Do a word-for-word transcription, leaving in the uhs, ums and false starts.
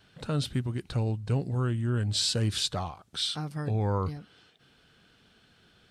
Sometimes people get told, don't worry, you're in safe stocks. I've heard. Or, yep.